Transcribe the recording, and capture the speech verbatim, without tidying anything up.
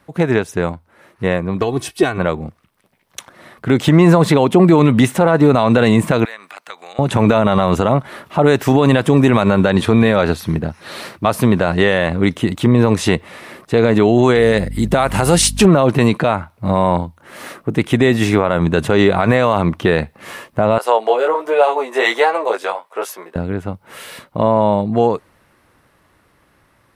꼭 해드렸어요. 예, 너무 춥지 않으라고. 그리고 김민성 씨가 쫑디 오늘 미스터 라디오 나온다는 인스타그램 봤다고 정다은 아나운서랑 하루에 두 번이나 쫑디를 만난다니 좋네요 하셨습니다. 맞습니다. 예, 우리 기, 김민성 씨. 제가 이제 오후에 이따 다섯 시쯤 나올 테니까, 어, 그때 기대해 주시기 바랍니다. 저희 아내와 함께 나가서 뭐 여러분들하고 이제 얘기하는 거죠. 그렇습니다. 그래서, 어, 뭐,